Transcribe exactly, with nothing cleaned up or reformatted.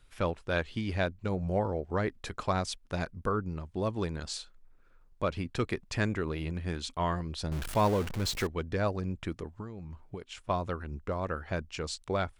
felt that he had no moral right to clasp that burden of loveliness, but he took it tenderly in his arms and followed Mister Waddell into the room which father and daughter had just left.